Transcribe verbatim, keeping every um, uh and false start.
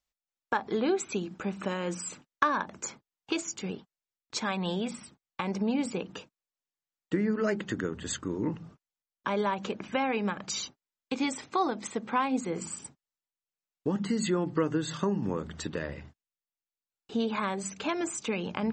But Lucy prefers art, history, Chinese and music. Do you like to go to school? I like it very much. It is full of surprises. What is your brother's homework today? He has chemistry and